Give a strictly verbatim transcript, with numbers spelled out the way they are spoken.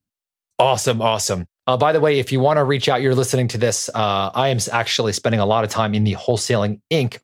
Awesome. Awesome. Uh, by the way, if you want to reach out, you're listening to this, uh, I am actually spending a lot of time in the Wholesaling Incorporated